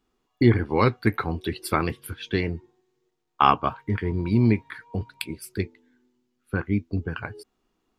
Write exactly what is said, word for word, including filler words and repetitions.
Ihre Worte konnte ich zwar nicht verstehen, aber ihre Mimik und Gestik verrieten bereits.